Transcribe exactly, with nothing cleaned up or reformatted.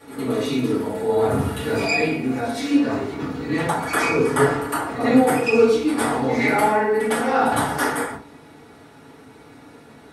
今シングルのこうラインがチキンができるんでね。そうですね。でもこのチキンがもう狙われてるから。